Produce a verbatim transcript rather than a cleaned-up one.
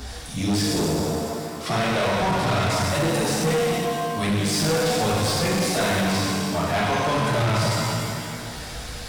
useful. Find our podcast at the state when you search for the Spring Science on Apple Podcasts.